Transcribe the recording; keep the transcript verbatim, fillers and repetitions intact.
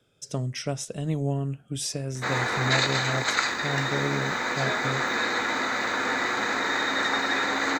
Just don't trust anyone who says they've never had hamburger ever.